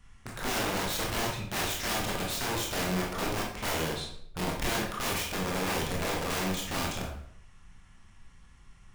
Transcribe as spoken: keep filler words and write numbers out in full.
Customers supporting test Strata by Salesforce were co-op players, and were peer crushed over the way to help their own Strata.